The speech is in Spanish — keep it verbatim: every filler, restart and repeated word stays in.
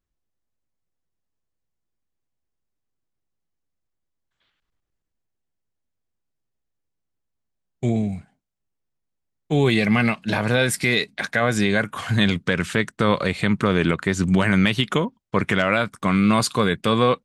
Uh, Uy, hermano, la verdad es que acabas de llegar con el perfecto ejemplo de lo que es bueno en México, porque la verdad conozco de todo